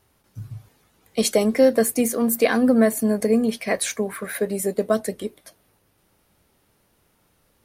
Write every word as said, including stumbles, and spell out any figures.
Ich denke, dass dies uns die angemessene Dringlichkeitsstufe für diese Debatte gibt.